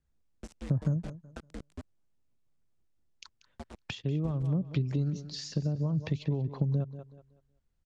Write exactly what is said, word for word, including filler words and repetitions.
Hı hı. Bir şey var mı? Bildiğin siteler var mı? Peki o konuda